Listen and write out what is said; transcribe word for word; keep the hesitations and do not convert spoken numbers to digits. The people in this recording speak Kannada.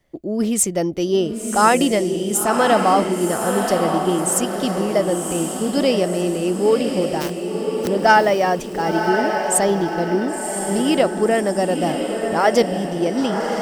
ಊಹಿಸಿದಂತೆಯೇ ಕಾಡಿನಲ್ಲಿ ಸಮರಬಾಹುವಿನ ಅನುಚರರಿಗೆ ಸಿಕ್ಕಿ ಬೀಳದಂತೆ ಕುದುರೆಯ ಮೇಲೆ ಓಡಿಹೋದ. ಮೃಗಾಲಯಾಧಿಕಾರಿಯೂ ಸೈನಿಕನೂ ವೀರಪುರನಗರದ ರಾಜಬೀದಿಯಲ್ಲಿ